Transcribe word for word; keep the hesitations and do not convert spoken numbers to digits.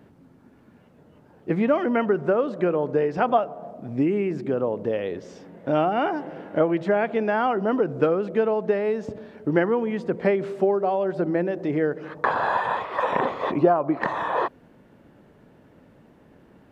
If you don't remember those good old days, how about these good old days? Huh? Are we tracking now? Remember those good old days? Remember when we used to pay four dollars a minute to hear, yeah, it'll be